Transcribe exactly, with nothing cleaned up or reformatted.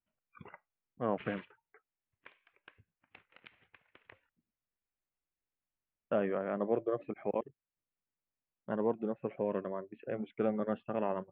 اه فهمت. ايوه ايوه، انا برضو نفس الحوار. انا برضو نفس الحوار، انا ما عنديش اي مشكله ان انا اشتغل على